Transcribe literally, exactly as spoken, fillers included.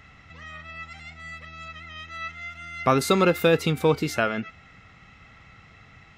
By the summer of thirteen forty-seven,